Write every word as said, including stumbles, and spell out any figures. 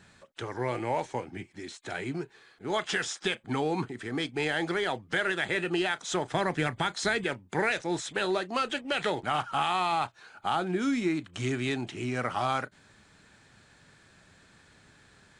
To run off on me this time. Watch your step, gnome. If you make me angry, I'll bury the head of me axe so far up your backside your breath'll smell like magic metal. Aha! I knew you'd give in to your heart.